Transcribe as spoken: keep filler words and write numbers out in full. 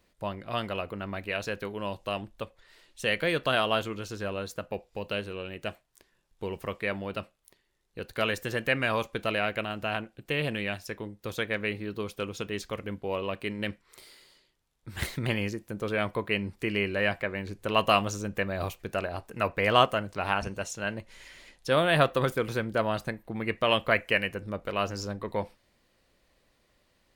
hankalaa, kun nämäkin asiat jo unohtaa, mutta se kai jotain alaisuudessa siellä oli sitä poppoa tai siellä oli niitä Bullfrogia ja muita, jotka oli sitten sen Temme Hospitalin aikanaan tähän tehnyt, ja se kun tuossa kävi jutustelussa Discordin puolellakin, niin menin sitten tosiaan Kokin tilille ja kävin sitten lataamassa sen Temme Hospitalin, ja no pelataan nyt vähän sen tässä näin, niin se on ehdottomasti ollut se, mitä mä oon sitten kumminkin pelannut kaikkia niitä, että mä pelasin sen koko